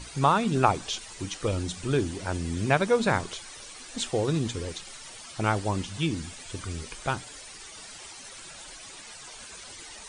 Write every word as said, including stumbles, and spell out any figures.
My light, which burns blue and never goes out, has fallen into it, and I want you to bring it back.